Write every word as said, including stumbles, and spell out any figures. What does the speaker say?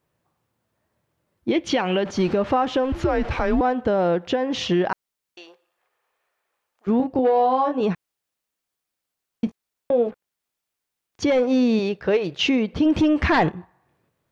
也讲了几个发生在台湾的真实案例。如果你建议可以去听听看。